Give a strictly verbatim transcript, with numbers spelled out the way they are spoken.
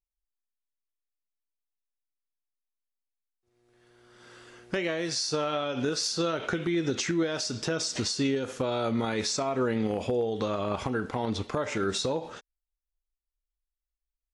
Hey guys, uh, this uh, could be the true acid test to see if uh, my soldering will hold uh, one hundred pounds of pressure or so.